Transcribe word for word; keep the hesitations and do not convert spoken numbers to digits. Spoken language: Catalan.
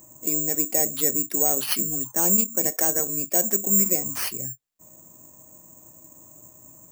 i un habitatge habitual simultani per a cada unitat de convivència.